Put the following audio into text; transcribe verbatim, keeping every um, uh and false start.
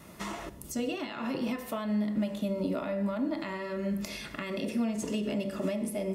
So yeah, I hope you have fun making your own one, um, and if you wanted to leave any comments, then